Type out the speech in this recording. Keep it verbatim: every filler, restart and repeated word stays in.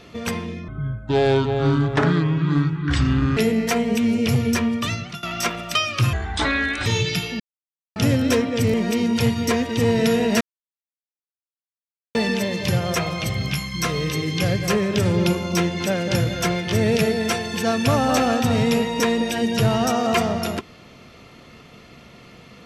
जमाने पे न जा।